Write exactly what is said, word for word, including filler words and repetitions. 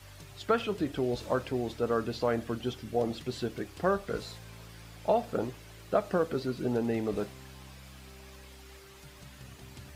Specialty tools are tools that are designed for just one specific purpose. Often, that purpose is in the name of the